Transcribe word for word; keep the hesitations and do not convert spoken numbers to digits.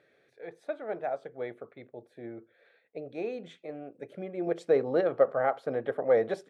It's such a fantastic way for people to engage in the community in which they live, but perhaps in a different way. Just